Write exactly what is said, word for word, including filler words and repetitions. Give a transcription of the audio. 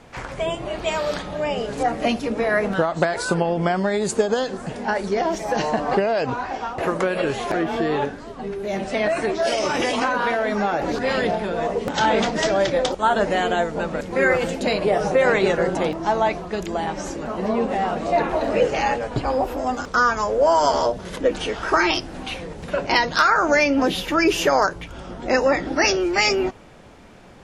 Thank you, that was great. Thank you very much. Brought back some old memories, did it? Uh, yes. Good. Tremendous, appreciate it. Fantastic show. Thank you very much. Very good. I enjoyed it. A lot of that I remember. Very entertaining. Yes, very entertaining. I like good laughs. And you have? We had a telephone on a wall that you cranked, and our ring was three short. It went ring, ring.